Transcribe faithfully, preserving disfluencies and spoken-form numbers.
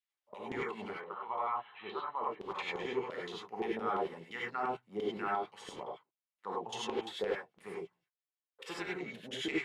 Výrobní je taková, že za válku vaše výroba je zodpovědná jen jedna jediná osoba. Tou osobou jste vy. Chcete mít úspěch